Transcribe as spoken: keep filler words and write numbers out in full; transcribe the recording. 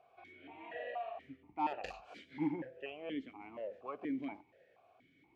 大家好，这音乐小孩哦不会变坏。